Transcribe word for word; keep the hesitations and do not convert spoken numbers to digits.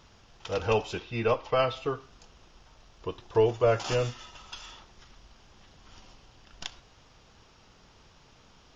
That helps it heat up faster. Put the probe back in.